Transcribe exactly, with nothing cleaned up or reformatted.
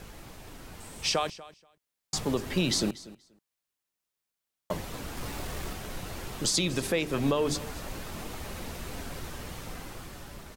Gospel of peace and receive the faith of Moses.